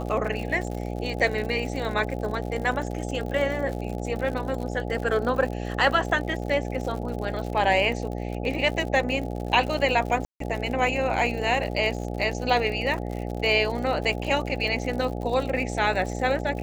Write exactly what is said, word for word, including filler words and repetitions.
horribles. Y también me dice mi mamá que toma el té, nada más que siempre, siempre no me gusta el té, pero no, hombre, hay bastantes tés que son muy buenos para eso. Y fíjate también, algo de la panza que también va a ayudar es, es la bebida de uno, de kale, que viene siendo col rizada. ¿Sí sabes la que